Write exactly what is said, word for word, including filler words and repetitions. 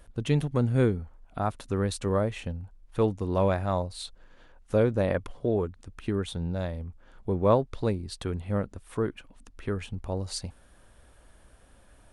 The gentlemen who, after the Restoration, filled the lower house, though they abhorred the Puritan name, were well pleased to inherit the fruit of the Puritan policy.